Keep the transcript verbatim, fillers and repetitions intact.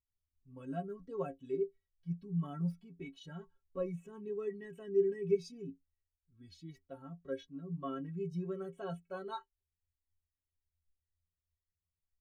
मला नव्हते वाटले की तू माणुसकीपेक्षा पैसा निवडण्याचा निर्णय घेशील, विशेषतः प्रश्न मानवी जीवनाचा असताना.